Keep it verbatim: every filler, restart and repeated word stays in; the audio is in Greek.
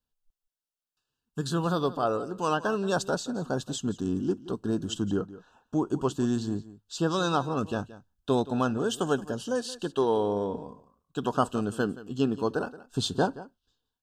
Δεν ξέρω πώς θα το πάρω. Λοιπόν, να κάνουμε μια στάση, να ευχαριστήσουμε τη Leap, το Creative Studio, που υποστηρίζει σχεδόν ένα χρόνο πια το Command ο ες, το Vertical Slice και το, και το Halftone εφ εμ γενικότερα, φυσικά.